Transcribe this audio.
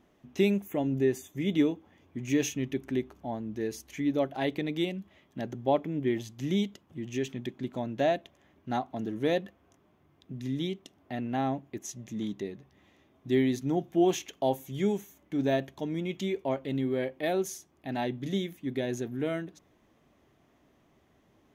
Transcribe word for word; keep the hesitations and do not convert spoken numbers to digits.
thing from this video, you just need to click on this three dot icon again, and at the bottom there is delete. You just need to click on that. Now on the red, delete, and now it's deleted. There is no post of you to that community or anywhere else, and I believe you guys have learned.